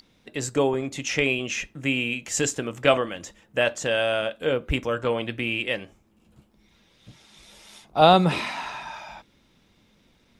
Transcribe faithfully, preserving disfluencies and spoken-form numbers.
is going to change the system of government that uh, uh, people are going to be in? Um,